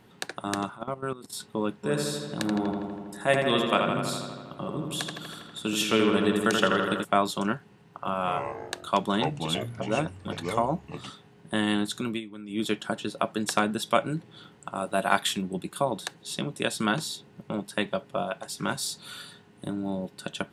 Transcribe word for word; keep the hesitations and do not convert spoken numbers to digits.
Uh, however, let's go like this, and we'll tag those buttons. Uh, oops. So just show you what I did first. I right-click Files Owner, uh, call Blane, just have that, went to call, and it's going to be when the user touches up inside this button, uh, that action will be called. Same with the S M S. We'll take up uh, S M S, and we'll touch up